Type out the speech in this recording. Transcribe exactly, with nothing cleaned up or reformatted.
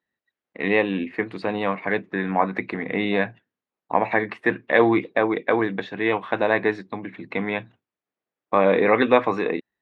اللي هي الفيمتو ثانية والحاجات المعادلات الكيميائية، وعمل حاجات كتير أوي، أوي، أوي للبشرية وخَد عليها جايزة نوبل في الكيميا، فالراجل ده فظيع.